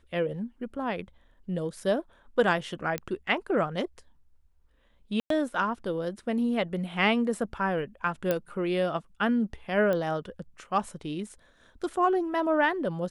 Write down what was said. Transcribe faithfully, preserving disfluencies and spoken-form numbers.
Erin replied, "No, sir, but I should like to anchor on it." Years afterwards, when he had been hanged as a pirate after a career of unparalleled atrocities, the following memorandum was